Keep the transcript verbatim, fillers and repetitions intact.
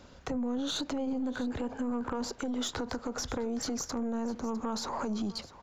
Ты можешь ответить на конкретный вопрос или что-то как с правительством на этот вопрос уходить?